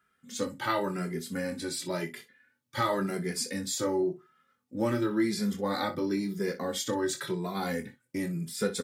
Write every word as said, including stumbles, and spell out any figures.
some power nuggets, man, just like power nuggets. And so one of the reasons why I believe that our stories collide in such a